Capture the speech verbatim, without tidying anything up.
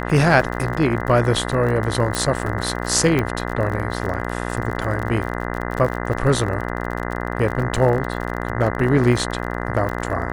He had, indeed, by the story of his own sufferings, saved Darnay's life for the time being, but the prisoner, he had been told, could not be released without trial.